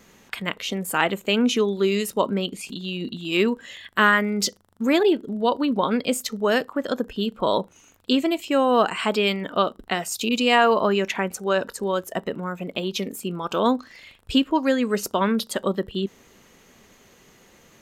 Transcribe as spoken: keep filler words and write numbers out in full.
connection side of things. You'll lose what makes you you. And really what we want is to work with other people. Even if you're heading up a studio or you're trying to work towards a bit more of an agency model, people really respond to other people.